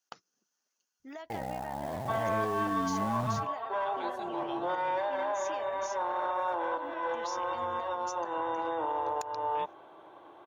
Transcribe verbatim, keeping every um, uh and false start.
La carrera de la suele oscilar si es convertirse en la constante.